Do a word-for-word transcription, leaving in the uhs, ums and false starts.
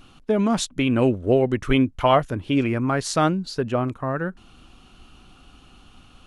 "There must be no war between Tarth and Helium, my son," said John Carter.